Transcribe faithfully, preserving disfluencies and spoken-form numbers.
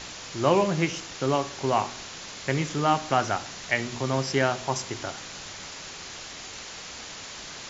Lorong H Telok Kurau, Peninsula Plaza, and Concordia Hospital.